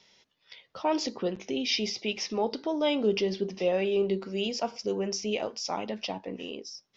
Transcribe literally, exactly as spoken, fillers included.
Consequently, she speaks multiple languages with varying degrees of fluency outside of Japanese.